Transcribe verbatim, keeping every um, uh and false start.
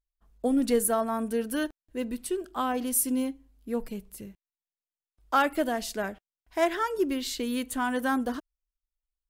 Onu cezalandırdı ve bütün ailesini yok etti. Arkadaşlar, herhangi bir şeyi Tanrı'dan daha